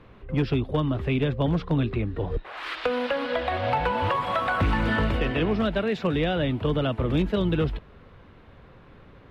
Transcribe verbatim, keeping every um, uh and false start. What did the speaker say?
Yo soy Juan Maceiras, vamos con el tiempo. Tendremos una tarde soleada en toda la provincia, donde los